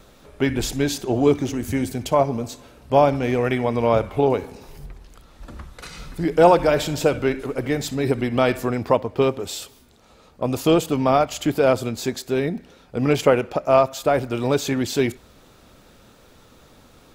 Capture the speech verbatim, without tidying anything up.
be dismissed or workers refused entitlements by me or anyone that I employ. The allegations have been, against me have been made for an improper purpose. On the first of March two thousand sixteen, Administrator Park stated that unless he received